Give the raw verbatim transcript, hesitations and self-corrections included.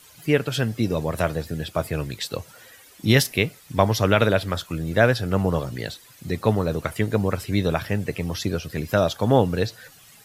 cierto sentido abordar desde un espacio no mixto. Y es que vamos a hablar de las masculinidades en no monogamias, de cómo la educación que hemos recibido la gente que hemos sido socializadas como hombres